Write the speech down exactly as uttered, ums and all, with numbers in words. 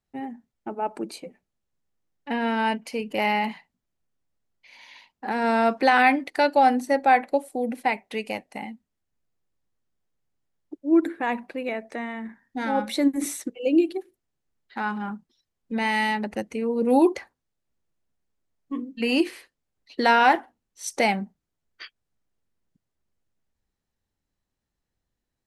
है, अब आप पूछिए। अ, ठीक है। प्लांट का कौन से पार्ट को फूड फैक्ट्री कहते हैं? फूड फैक्ट्री कहते हैं? हाँ। ऑप्शंस मिलेंगे क्या? हाँ हाँ, मैं बताती हूँ। रूट, हम्म, लीफ, फ्लावर, स्टेम।